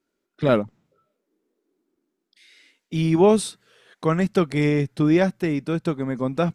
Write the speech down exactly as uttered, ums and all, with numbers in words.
Claro. Y vos, con esto que estudiaste y todo esto que me contás,